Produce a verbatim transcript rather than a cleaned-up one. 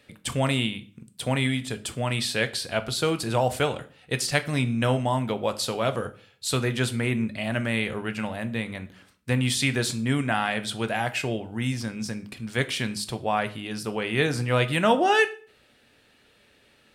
twenty, twenty to twenty-six episodes is all filler. It's technically no manga whatsoever. So they just made an anime original ending. And then you see this new Knives with actual reasons and convictions to why he is the way he is. And you're like, you know what?